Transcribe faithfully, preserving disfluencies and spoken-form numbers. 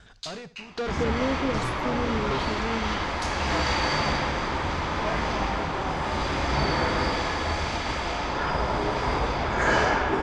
अरे तू तर